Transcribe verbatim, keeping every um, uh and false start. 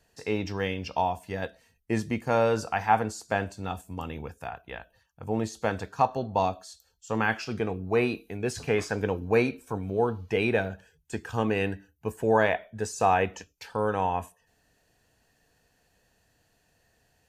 age range off yet is because I haven't spent enough money with that yet. I've only spent a couple bucks, so I'm actually going to wait. In this case, I'm going to wait for more data to come in before I decide to turn off